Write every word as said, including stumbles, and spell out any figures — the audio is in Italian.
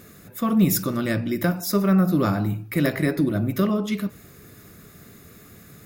Forniscono le abilità sovrannaturali che la creatura mitologica